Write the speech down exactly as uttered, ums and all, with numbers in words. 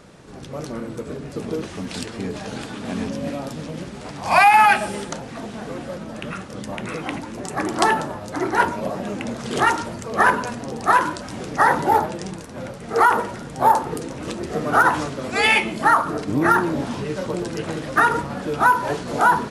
Konzentriert.